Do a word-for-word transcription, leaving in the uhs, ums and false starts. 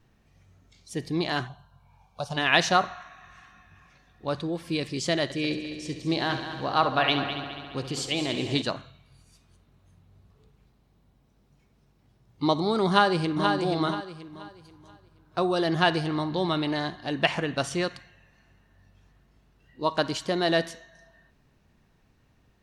ستمائة واثنى عشر وتوفي في سنة ستمائة وأربع وتسعين للهجرة. مضمون هذه المنظومة: أولاً هذه المنظومة من البحر البسيط، وقد اشتملت